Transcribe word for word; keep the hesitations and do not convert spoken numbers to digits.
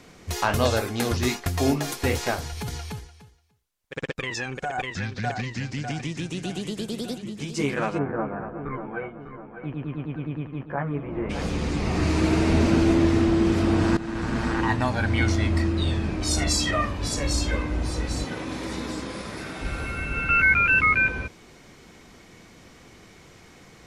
Another Music punt t k presenta presenta D J Rada i Kanye D J. Another Music in session session session.